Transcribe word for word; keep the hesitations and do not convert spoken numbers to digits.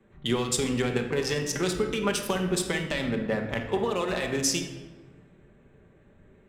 You also enjoy their presence. It was pretty much fun to spend time with them, and overall, I will see